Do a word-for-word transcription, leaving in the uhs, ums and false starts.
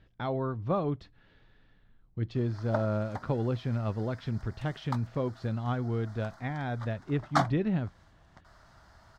Our Vote, which is uh, a coalition of election protection folks, and I would uh, add that if you did have